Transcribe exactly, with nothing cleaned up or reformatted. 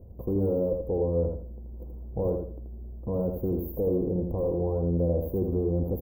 clear up or or or actually state in part one that I should really emphasize